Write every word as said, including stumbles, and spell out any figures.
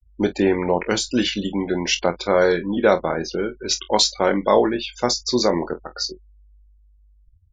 Mit dem nordöstlich liegenden Stadtteil Niederweisel ist Ostheim baulich fast zusammengewachsen.